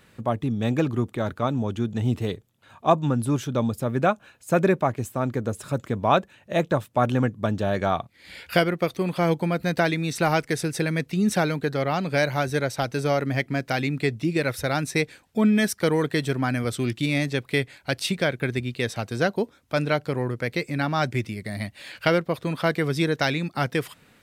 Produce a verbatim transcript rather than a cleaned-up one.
Party mangle group के अरकान मौजूद नहीं थे। अब मंजूर शुदा मुसविदा सदर पाकिस्तान के दस्तखत के बाद एक्ट ऑफ पार्लियामेंट बन जाएगा। खैबर पख्तूनख्वा हुकूमत ने तालीमी इस्लाहात के सिलसिले में तीन सालों के दौरान गैर हाजिर असातिज़ा और महकमा तालीम के दीगर अफसरान से उन्नीस करोड़ के जुर्माने वसूल किए हैं, जबकि अच्छी कारकर्दगी के असातिज़ा को पंद्रह करोड़ रुपए के इनामात भी दिए गए हैं। खैबर पख्तूनख्वा के वज़ीर तालीम आतिफ